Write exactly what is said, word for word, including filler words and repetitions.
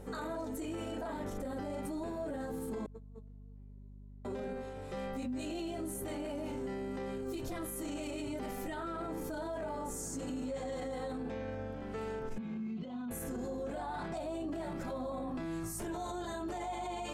alltid vaktade våra får. Vi minns det, vi kan se det framför oss igen. Den stora ängeln kom strålande